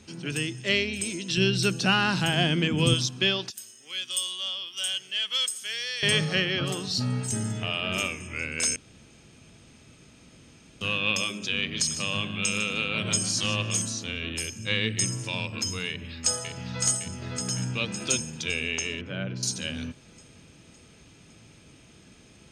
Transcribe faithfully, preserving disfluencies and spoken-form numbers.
Through the ages of time, it was built with a love that never fails. Some days coming and some say it ain't far away, but the day that it stands